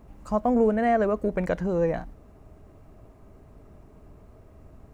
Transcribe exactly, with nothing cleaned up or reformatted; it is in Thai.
เขาต้องรู้แน่ๆเลยว่ากูเป็นกระเทยอ่ะ